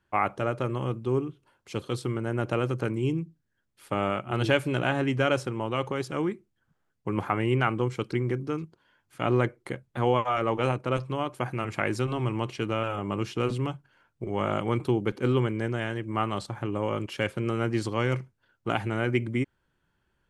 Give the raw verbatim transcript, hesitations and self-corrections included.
على الثلاثة نقط دول مش هتخصم مننا ثلاثة تانيين. فأنا مم. شايف إن الأهلي درس الموضوع كويس قوي، والمحاميين عندهم شاطرين جدا. فقال لك هو لو جات على الثلاث نقط فاحنا مش عايزينهم، الماتش ده ملوش لازمة. و... وانتوا بتقلوا مننا، يعني بمعنى أصح اللي هو انتوا شايفيننا نادي صغير، لا احنا نادي كبير.